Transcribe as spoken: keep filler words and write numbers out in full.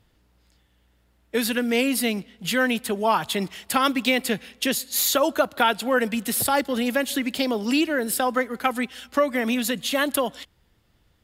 It was an amazing journey to watch. And Tom began to just soak up God's word and be discipled. And he eventually became a leader in the Celebrate Recovery program. He was a gentle